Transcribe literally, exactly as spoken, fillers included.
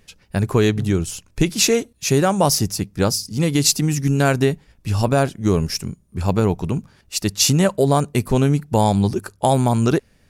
Yani koyabiliyoruz. Peki şey şeyden bahsetsek biraz. Yine geçtiğimiz günlerde bir haber görmüştüm. Bir haber okudum. İşte Çin'e olan ekonomik bağımlılık Almanları